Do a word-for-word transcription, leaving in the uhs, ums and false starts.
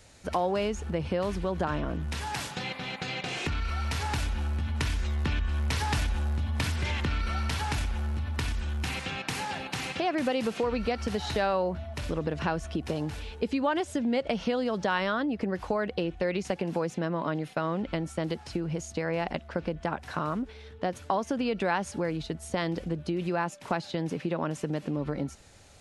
As always, the hills will die on. Hey everybody, before we get to the show, a little bit of housekeeping. If you want to submit a hill you'll die on, you can record a thirty second voice memo on your phone and send it to hysteria at crooked dot com. That's also the address where you should send the Dude You Asked questions if you don't want to submit them over Instagram.